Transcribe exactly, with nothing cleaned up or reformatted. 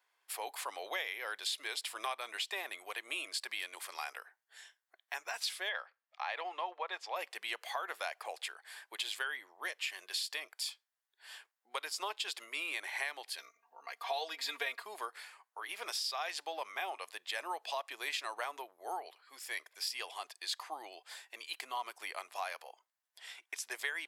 Folk from away are dismissed for not understanding what it means to be a Newfoundlander. And that's fair. I don't know what it's like to be a part of that culture, which is very rich and distinct. But it's not just me in Hamilton, or my colleagues in Vancouver, or even a sizable amount of the general population around the world who think the seal hunt is cruel and economically unviable. It's the very